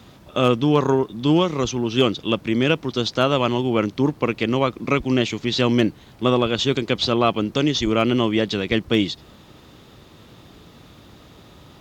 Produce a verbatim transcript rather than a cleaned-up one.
eh, dues, dues resolucions. La primera, protestar davant el govern turc perquè no va reconèixer oficialment la delegació que encapçalava Antoni Ciurana en el viatge d'aquell país.